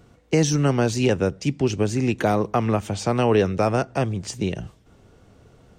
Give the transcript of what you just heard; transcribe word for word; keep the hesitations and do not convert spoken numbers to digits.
És una masia de tipus basilical amb la façana orientada a migdia.